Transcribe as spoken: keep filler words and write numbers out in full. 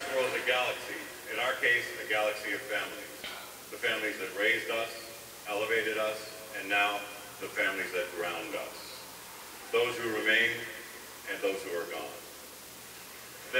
The world is a galaxy. In our case, a galaxy of families. The families that raised us, elevated us, and now the families that ground us. Those who remain and those who are gone.